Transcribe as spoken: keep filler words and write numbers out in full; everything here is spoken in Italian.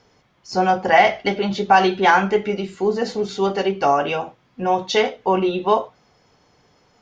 Sono tre le principali piante più diffuse sul suo territorio: noce, olivo,